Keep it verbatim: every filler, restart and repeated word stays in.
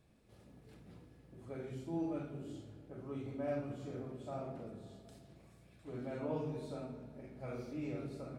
Ευχαριστούμε τους ευλογημένους ιεροσάρτες που εμελώδησαν εκ καρδίας τα